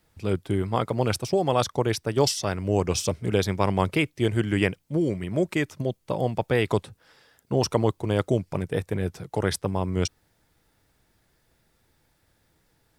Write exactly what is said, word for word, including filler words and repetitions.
Löytyy aika monesta suomalaiskodista jossain muodossa. Yleisin varmaan keittiön hyllyjen muumimukit, mutta onpa Peikot, Nuuska Muikkunen ja kumppanit ehtineet koristamaan myös